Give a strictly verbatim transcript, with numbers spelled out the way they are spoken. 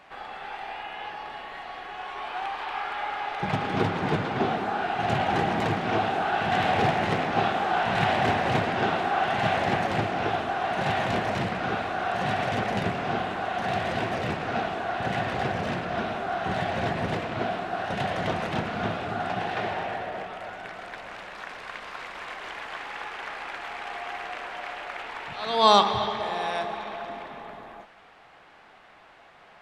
どうも、え